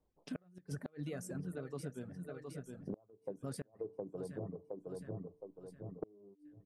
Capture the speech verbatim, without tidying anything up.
Claro, antes de que se acabe el día, antes de las doce p m, antes de las doce p m. O sea, o sea, o sea, o sea,